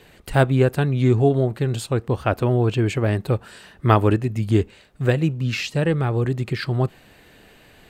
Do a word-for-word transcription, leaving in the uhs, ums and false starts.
طبیعتاً یهو ممکنه سایت با خطا مواجه بشه و این تا موارد دیگه، ولی بیشتر مواردی که شما